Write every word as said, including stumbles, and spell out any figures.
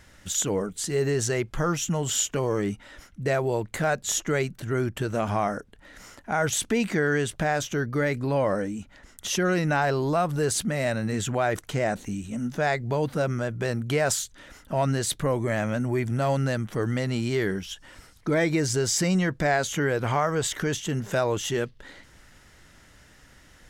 sorts. It is a personal story that will cut straight through to the heart. Our speaker is Pastor Greg Laurie. Shirley and I love this man and his wife, Kathy. In fact, both of them have been guests on this program, and we've known them for many years. Greg is the senior pastor at Harvest Christian Fellowship